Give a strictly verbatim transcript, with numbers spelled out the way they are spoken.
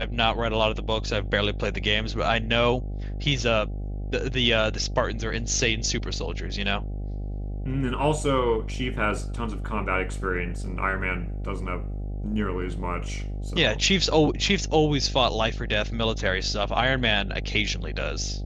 I've not read a lot of the books. I've barely played the games, but I know he's a the the uh, the Spartans are insane super soldiers, you know. And also, Chief has tons of combat experience, and Iron Man doesn't have nearly as much. So. Yeah, Chief's oh, Chief's always fought life or death military stuff. Iron Man occasionally does.